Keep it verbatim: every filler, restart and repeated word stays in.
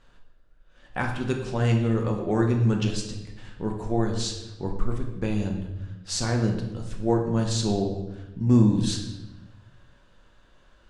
After the clangor of organ majestic, or chorus, or perfect band, silent athwart my soul, moves